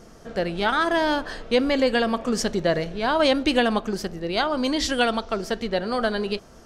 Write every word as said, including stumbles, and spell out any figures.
ಯಾರ M L ಎಗಳ ಮಕ್ಕಳು ಸತ್ತಿದ್ದಾರೆ, ಯಾವ ಎಂ ಪಿಗಳ ಮಕ್ಕಳು ಸತ್ತಿದ್ದಾರೆ, ಯಾವ ಮಿನಿಸ್ಟ್ರುಗಳ ಮಕ್ಕಳು ಸತ್ತಿದ್ದಾರೆ ನೋಡ ನನಗೆ.